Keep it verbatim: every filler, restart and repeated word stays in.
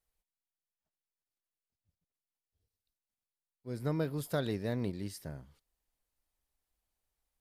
Pues no me gusta la idea ni lista.